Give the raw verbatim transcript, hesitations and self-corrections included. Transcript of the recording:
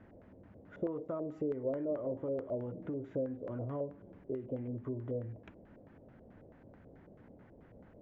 So some say, why not offer our two cents on how it can improve them?